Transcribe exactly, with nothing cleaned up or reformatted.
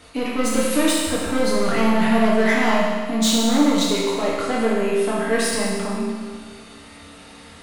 It was the first proposal Anne had ever had, and she managed it quite cleverly from her standpoint.